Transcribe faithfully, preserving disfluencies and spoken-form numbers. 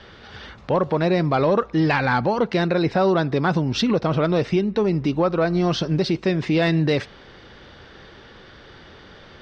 por poner en valor la labor que han realizado durante más de un siglo. Estamos hablando de ciento veinticuatro años de existencia en defensa